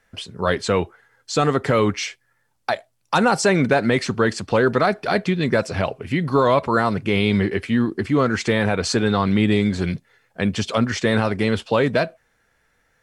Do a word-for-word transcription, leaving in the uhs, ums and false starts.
right? So son of a coach. I, I'm not saying that that makes or breaks a player, but I, I do think that's a help. If you grow up around the game, if you if you understand how to sit in on meetings and and just understand how the game is played, that